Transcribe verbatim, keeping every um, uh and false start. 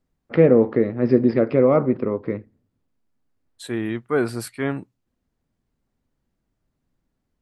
¿Arquero o qué? ¿Es el disque arquero árbitro o qué? Sí, pues es que